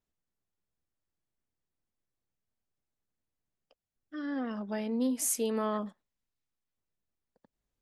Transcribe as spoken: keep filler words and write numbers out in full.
Ah, buenísimo.